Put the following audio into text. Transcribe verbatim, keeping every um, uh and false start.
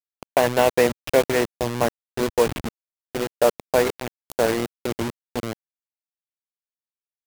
بنا به امشاغلتون مشغول باشین. رویدادهای انحصاری شروع کنید.